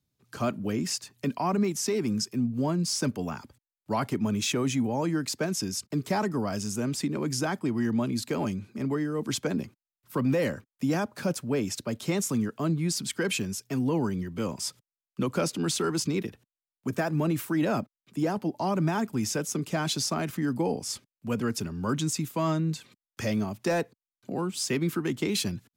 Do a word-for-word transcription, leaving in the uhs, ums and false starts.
cut waste, and automate savings in one simple app. Rocket Money shows you all your expenses and categorizes them so you know exactly where your money's going and where you're overspending. From there, the app cuts waste by canceling your unused subscriptions and lowering your bills. No customer service needed. With that money freed up, the app will automatically set some cash aside for your goals, whether it's an emergency fund, paying off debt, or saving for vacation.